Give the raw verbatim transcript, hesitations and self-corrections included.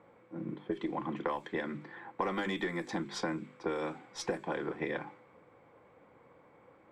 and fifty-one hundred R P M, but I'm only doing a ten percent uh, step over here.